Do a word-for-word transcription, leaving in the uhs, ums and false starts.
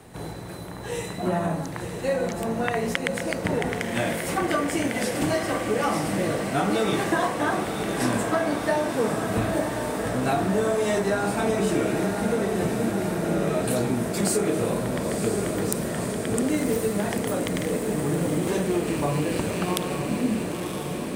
야, 네, 정말 이 책도 네. 참 정신 끝내셨고요. 네. 남정희. 선이 땅고. 남정희에 대한 삼행시를 어, 제가 좀 즉석에서 배우도록 하겠습니다. 문제 대전을 하실 것 같은데. 문제 좀 마무리했어요.